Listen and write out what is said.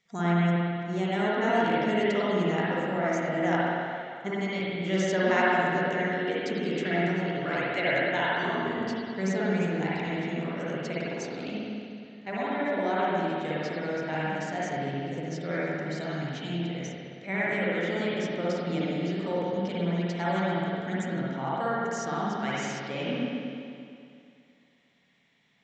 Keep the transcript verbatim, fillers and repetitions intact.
Flying, you know, Patty, you could have told me that before I set it up. And then it just so happens that there needed to be a trampoline right there at that moment. For some reason, that kind of humor really tickles me. I wonder if a lot of these jokes arose out of necessity because the story went through so many changes. Apparently, originally it was supposed to be a musical Lincoln retelling of The Prince and the Pauper with songs by Sting.